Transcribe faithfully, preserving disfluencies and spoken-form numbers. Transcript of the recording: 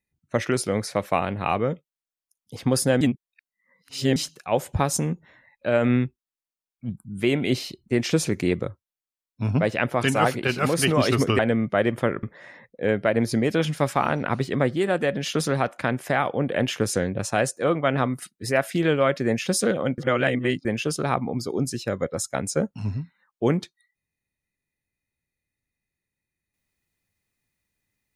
Verschlüsselungsverfahren habe. Ich muss nämlich hier nicht aufpassen, ähm, wem ich den Schlüssel gebe. Mhm. Weil ich einfach den sage, öf- ich muss nur, ich, bei, einem, bei, dem, äh, bei dem symmetrischen Verfahren habe ich immer, jeder, der den Schlüssel hat, kann ver- und entschlüsseln. Das heißt, irgendwann haben sehr viele Leute den Schlüssel und je mehr den Schlüssel haben, umso unsicher wird das Ganze. Mhm. Und